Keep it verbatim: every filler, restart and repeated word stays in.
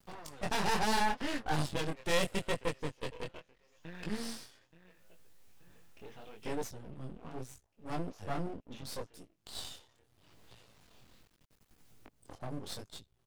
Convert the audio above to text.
Acerté. ¿Qué es eso? Juan, Juan Busatic. Juan Busatic.